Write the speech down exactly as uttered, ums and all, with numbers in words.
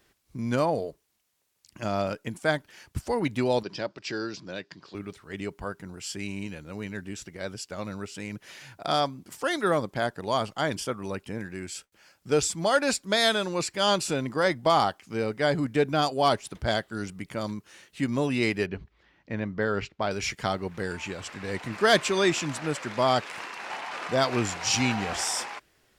No. Uh, in fact, before we do all the temperatures, and then I conclude with Radio Park and Racine, and then we introduce the guy that's down in Racine, um, framed around the Packard laws, I instead would like to introduce the smartest man in Wisconsin, Greg Bach, the guy who did not watch the Packers become humiliated and embarrassed by the Chicago Bears yesterday. Congratulations, Mister Bach. That was genius.